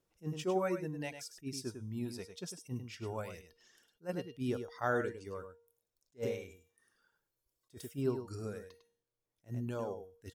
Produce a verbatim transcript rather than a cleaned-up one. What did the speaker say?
Enjoy the next piece of music. Just enjoy it. Let it be a part of your day to feel good and know that